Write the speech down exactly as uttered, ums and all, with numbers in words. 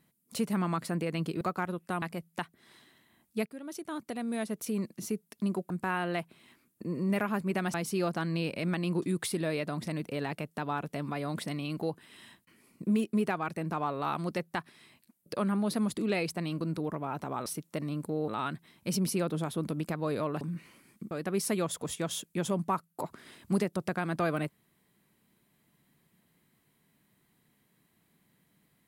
Sittenhän mä maksan tietenkin, joka kartuttaa lääkettä. Ja kyllä mä sitä ajattelen myös, että siinä sit niinku päälle ne rahat, mitä mä sijoitan, niin en mä niinku yksilöi, että onko se nyt eläkettä varten vai onko se niinku mi, mitä varten tavallaan. Mutta että onhan mun semmoista yleistä niinku turvaa tavallaan sitten niinku esimerkiksi sijoitusasunto, mikä voi olla voitavissa joskus, jos, jos on pakko. Mutta totta kai mä toivon, että